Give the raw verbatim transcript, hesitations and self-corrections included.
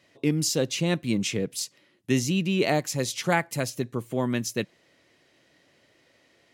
IMSA championships, the Z D X has track-tested performance that